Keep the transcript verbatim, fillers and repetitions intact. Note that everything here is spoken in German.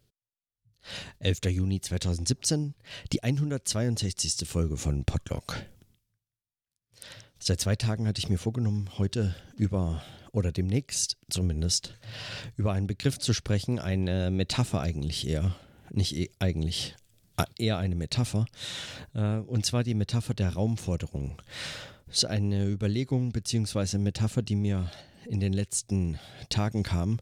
elfter Juni zweitausendsiebzehn, die hundertzweiundsechzigste Folge von Podlog. Seit zwei Tagen hatte ich mir vorgenommen, heute über, oder demnächst zumindest, über einen Begriff zu sprechen, eine Metapher eigentlich eher, nicht e- eigentlich, eher eine Metapher, äh, und zwar die Metapher der Raumforderung. Das ist eine Überlegung bzw. Metapher, die mir in den letzten Tagen kam,